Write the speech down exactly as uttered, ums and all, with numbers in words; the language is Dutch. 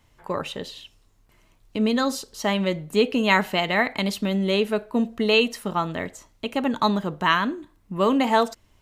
courses. Inmiddels zijn we dik een jaar verder en is mijn leven compleet veranderd. Ik heb een andere baan, woon de helft